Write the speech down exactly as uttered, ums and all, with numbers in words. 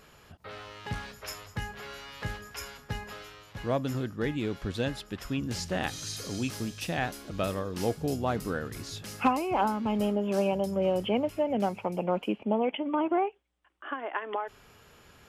Robin Hood Radio presents Between the Stacks, a weekly chat about our local libraries. Hi, uh, my name is Rhiannon Leo Jameson, and I'm from the Northeast Millerton Library. Hi, I'm Mark.